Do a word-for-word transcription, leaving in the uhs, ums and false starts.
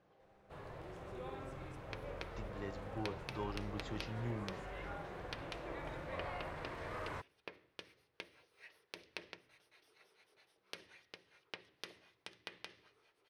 Ты, блядь, бот, должен быть очень умный.